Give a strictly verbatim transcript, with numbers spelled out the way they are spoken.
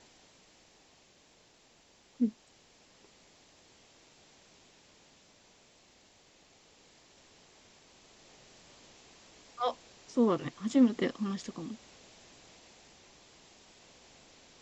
うん。あ、そうだね。初めて話したかも。